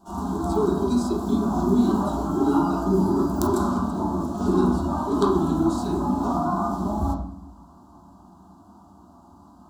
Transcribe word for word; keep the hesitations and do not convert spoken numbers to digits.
l'attenzione potesse influire sulla vita,